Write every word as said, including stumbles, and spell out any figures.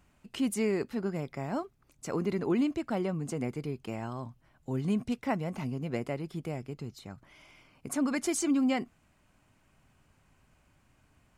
퀴즈 풀고 갈까요? 자, 오늘은 올림픽 관련 문제 내드릴게요. 올림픽 하면 당연히 메달을 기대하게 되죠. 천구백칠십육 년